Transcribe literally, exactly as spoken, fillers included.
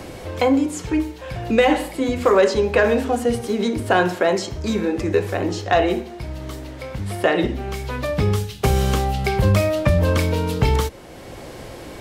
And it's free. Merci for watching Comme une Française T V, sound French even to the French. Allez, salut!